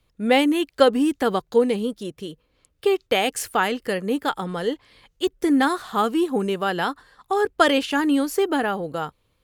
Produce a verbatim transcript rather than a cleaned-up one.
میں نے کبھی توقع نہیں کی تھی کہ ٹیکس فائل کرنے کا عمل اتنا حاوی ہونے والا اور پریشانیوں سے بھرا ہوگا!